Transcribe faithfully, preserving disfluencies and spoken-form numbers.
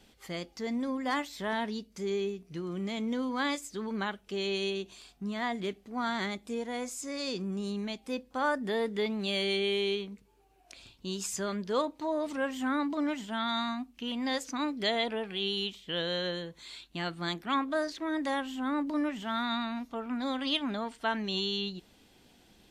Faites-nous la charité, donnez-nous un sou marqué, n'y allez point intéresser, n'y mettez pas de denier. Ils sont de pauvres gens, bonnes gens, qui ne sont guère riches. Il y a un grand besoin d'argent, bonnes gens, pour nourrir nos familles.